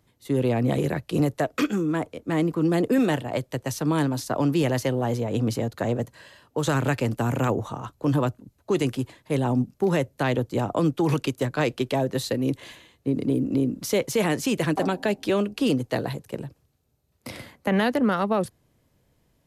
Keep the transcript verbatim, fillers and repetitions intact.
Syyriaan ja Irakiin. Että mä, mä, en, niin kuin, mä en ymmärrä, että tässä maailmassa on vielä sellaisia ihmisiä, jotka eivät osaa rakentaa rauhaa. Kun he ovat kuitenkin, heillä on puhetaidot ja on tulkit ja kaikki käytössä, niin, niin, niin, niin se, sehän, siitähän tämä kaikki on kiinni tällä hetkellä. Tämän näytelmän avaus